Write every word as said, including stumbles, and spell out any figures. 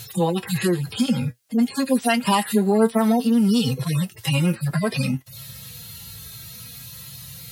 walk your routine. fifty percent tax reward from what you need, like paying for parking.